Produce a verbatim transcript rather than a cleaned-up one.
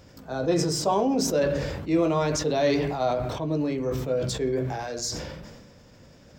Uh, these are songs that you and I today uh, commonly refer to as